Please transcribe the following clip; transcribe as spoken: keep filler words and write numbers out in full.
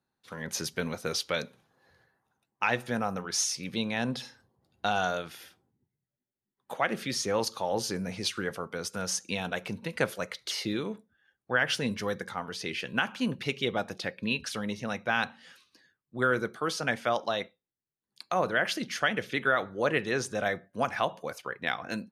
France has been with this, but I've been on the receiving end of quite a few sales calls in the history of our business. And I can think of like two where I actually enjoyed the conversation, not being picky about the techniques or anything like that, where the person I felt like, oh, they're actually trying to figure out what it is that I want help with right now. And